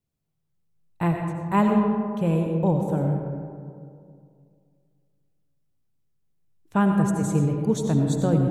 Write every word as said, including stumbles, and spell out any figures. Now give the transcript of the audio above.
at Ali K. Author. Fantastisille kustannustoimistoille.